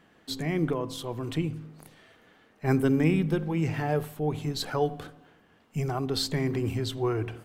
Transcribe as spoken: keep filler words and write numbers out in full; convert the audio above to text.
understand God's sovereignty and the need that we have for his help in understanding his word.